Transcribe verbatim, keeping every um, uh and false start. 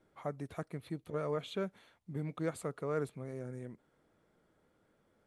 حد يتحكم فيه بطريقة وحشة، بي- ممكن يحصل كوارث، ما- يعني